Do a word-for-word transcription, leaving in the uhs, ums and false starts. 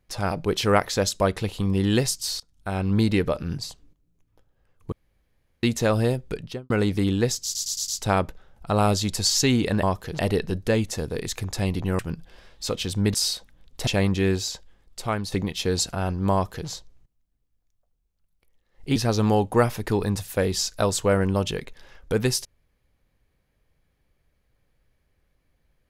tab, which are accessed by clicking the Lists and Media buttons. We'll detail here, but generally the Lists tab allows you to see and edit the data that is contained in your document, such as mids, changes, time signatures, and markers. Each has a more graphical interface elsewhere in Logic, but this